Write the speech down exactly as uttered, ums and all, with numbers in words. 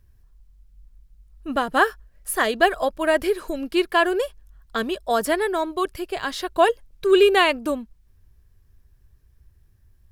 বাবা, সাইবার অপরাধের হুমকির কারণে আমি অজানা নম্বর থেকে আসা কল তুলি না একদম।